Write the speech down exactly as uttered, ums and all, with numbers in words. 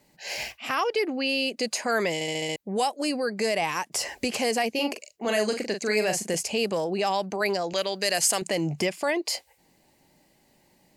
How did we determine what we were good at? Because I think when I look at the three of us at this table, we all bring a little bit of something different.